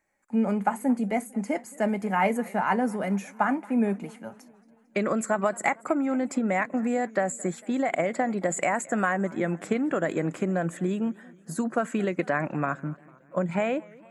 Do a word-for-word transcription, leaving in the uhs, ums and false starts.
Und was sind die besten Tipps, damit die Reise für alle so entspannt wie möglich wird? In unserer WhatsApp-Community merken wir, dass sich viele Eltern, die das erste Mal mit ihrem Kind oder ihren Kindern fliegen, super viele Gedanken machen. Und hey,